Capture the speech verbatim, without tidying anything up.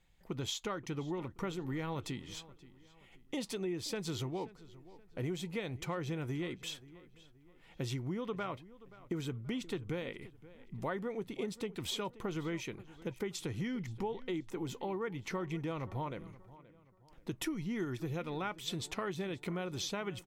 with a start to the world of present realities. Instantly his senses awoke, and he was again Tarzan of the Apes. As he wheeled about, it was a beast at bay, vibrant with the instinct of self-preservation that faced a huge bull ape that was already charging down upon him. The two years that had elapsed since Tarzan had come out of the savage